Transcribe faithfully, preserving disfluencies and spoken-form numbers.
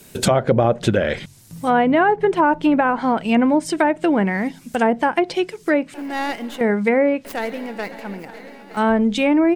to talk about today? Well, I know I've been talking about how animals survive the winter, but I thought I'd take a break from that and share a very exciting event coming up. On January